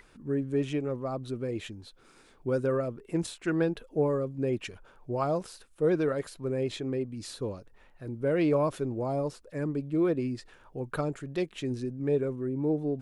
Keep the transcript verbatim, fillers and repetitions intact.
revision of observations, whether of instrument or of nature, whilst further explanation may be sought, and very often whilst ambiguities or contradictions admit of removal